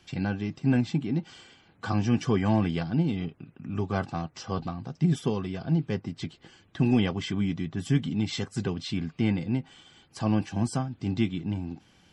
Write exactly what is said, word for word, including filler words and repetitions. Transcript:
제나리 티능신기니 강중 초용을 아니 루가르다 초당다 디솔이 아니 베티직 통공 야부시 위도 저기니 식지도 질 때네 차론 총상 딘디기니